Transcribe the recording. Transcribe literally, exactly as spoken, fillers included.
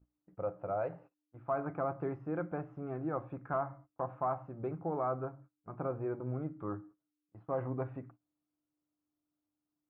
para trás e faz aquela terceira pecinha ali, ó, ficar com a face bem colada na traseira do monitor. Isso ajuda a ficar